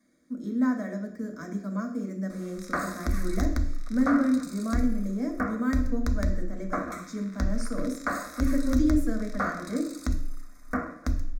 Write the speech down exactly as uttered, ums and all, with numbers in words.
இல்லாத அளவுக்கு அதிகமாக இருந்தமையை சுட்டிக்காட்டியுள்ள மெல்பர்ன் விமான நிலைய விமான போக்குவரத்து தலைவர் ஜிம் பரசோஸ் இந்த புதிய சேவைகளானது